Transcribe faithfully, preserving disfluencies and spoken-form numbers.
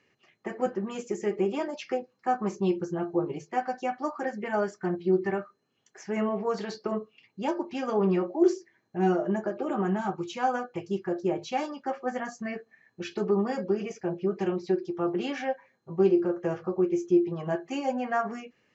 Так вот, вместе с этой Леночкой, как мы с ней познакомились, так как я плохо разбиралась в компьютерах к своему возрасту, я купила у нее курс, на котором она обучала таких, как я, чайников возрастных, чтобы мы были с компьютером все-таки поближе, были как-то в какой-то степени на «ты», а не на «вы».